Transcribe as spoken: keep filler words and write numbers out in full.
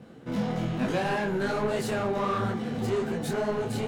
I got no wish I want to control what you